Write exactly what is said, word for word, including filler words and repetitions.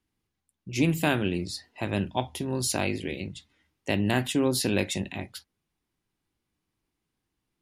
Gene families have an optimal size range that natural selection acts.